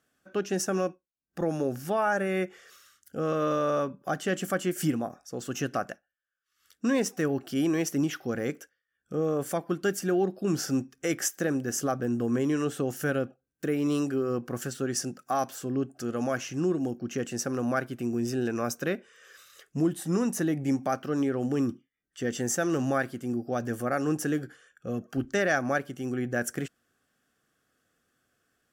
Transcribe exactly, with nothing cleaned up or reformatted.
tot ce înseamnă promovare uh, a ceea ce face firma sau societatea. Nu este ok, nu este nici corect. Uh, facultățile oricum sunt extrem de slabe în domeniu, nu se oferă training, uh, profesorii sunt absolut rămași în urmă cu ceea ce înseamnă marketing în zilele noastre. Mulți nu înțeleg din patronii români ceea ce înseamnă marketingul cu adevărat, nu înțeleg uh, puterea marketingului de a-ți crește